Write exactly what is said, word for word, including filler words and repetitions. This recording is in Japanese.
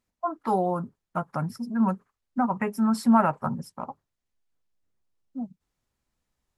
本島だったんですか？でも、なんか別の島だったんですか？うん。